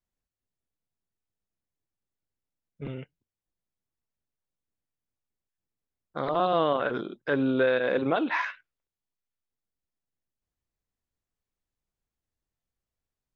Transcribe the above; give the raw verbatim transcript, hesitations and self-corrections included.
مم. اه ال ال الملح.